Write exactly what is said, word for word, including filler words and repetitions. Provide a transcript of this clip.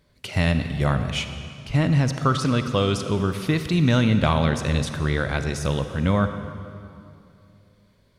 Ken Yarmish. Ken has personally closed over fifty million dollars in his career as a solopreneur.